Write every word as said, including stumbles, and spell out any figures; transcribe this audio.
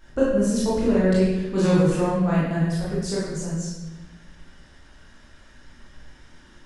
But Missus Popularity was overthrown by an unexpected circumstance.